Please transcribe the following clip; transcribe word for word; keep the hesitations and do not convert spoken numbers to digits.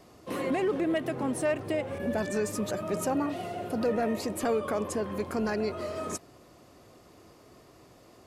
My lubimy te koncerty. Bardzo jestem zachwycona. Podoba mi się cały koncert, wykonanie